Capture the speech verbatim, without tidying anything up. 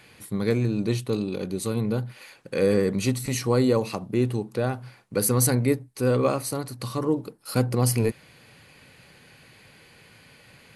في مجال الديجيتال ديزاين ده. آه، مشيت فيه شوية وحبيته وبتاع. بس مثلا جيت بقى في سنة التخرج خدت مثلا